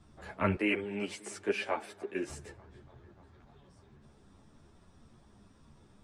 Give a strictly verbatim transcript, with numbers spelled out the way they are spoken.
an dem nichts geschafft ist.